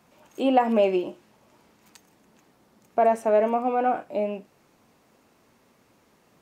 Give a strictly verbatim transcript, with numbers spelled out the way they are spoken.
y las medí para saber más o menos en